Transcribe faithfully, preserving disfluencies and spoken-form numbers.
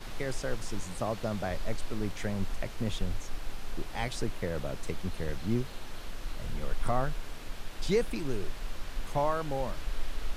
Care services is all done by expertly trained technicians who actually care about taking care of you and your car. Jiffy Lube, car more.